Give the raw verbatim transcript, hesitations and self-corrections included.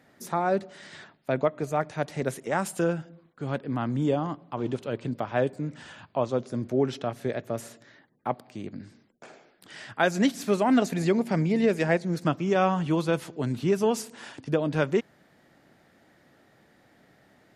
bezahlt, weil Gott gesagt hat, hey, das Erste gehört immer mir, aber ihr dürft euer Kind behalten, aber sollt symbolisch dafür etwas abgeben. Also nichts Besonderes für diese junge Familie. Sie heißt übrigens Maria, Josef und Jesus, die da unterwegs